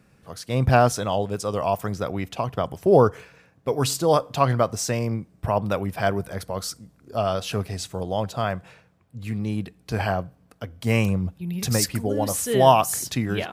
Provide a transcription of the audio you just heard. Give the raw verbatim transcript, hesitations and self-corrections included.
Xbox Game Pass and all of its other offerings that we've talked about before. But we're still talking about the same problem that we've had with Xbox uh, Showcase for a long time. You need to have a game you need to make exclusives. people want to flock to your yeah.